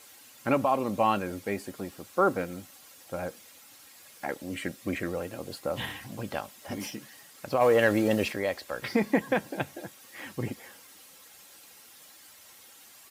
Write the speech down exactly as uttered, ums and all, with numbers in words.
I know bottled and bond is basically for bourbon, but I, we should we should really know this stuff. We don't. That's, that's why we interview industry experts. we